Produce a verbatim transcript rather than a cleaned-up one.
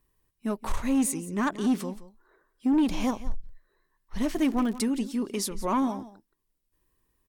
You're crazy, not evil. You need help. Whatever they want to do to you is wrong.